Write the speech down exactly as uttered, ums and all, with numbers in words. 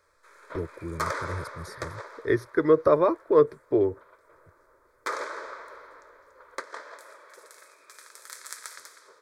Loucura, né, cara, responsável. Esse caminhão tava a quanto, pô?